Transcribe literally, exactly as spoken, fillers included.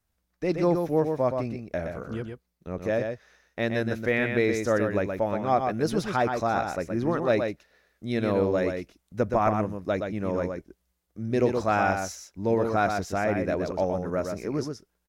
They'd, They'd go, go for, for fucking ever. Yep. Okay? okay? And, and then, then the fan base started, started like falling off. And this was high class. Like, these weren't like, you know, like the bottom of, like, you know, like middle class, lower class society that was all into wrestling. It was